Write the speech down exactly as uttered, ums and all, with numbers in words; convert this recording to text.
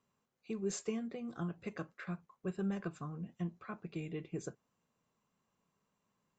He was standing on a pickup truck with a megaphone and propagated his opinions.